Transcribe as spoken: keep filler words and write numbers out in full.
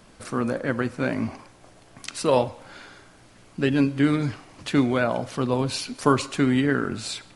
for the, everything. So they didn't do too well for those first two years.